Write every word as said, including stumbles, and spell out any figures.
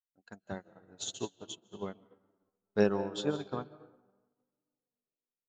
va a encantar, la verdad, es súper, súper bueno. Pero sí, únicamente